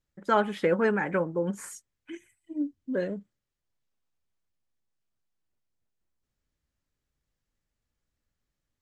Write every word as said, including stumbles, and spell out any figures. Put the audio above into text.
不知道是谁会买这种东西。对，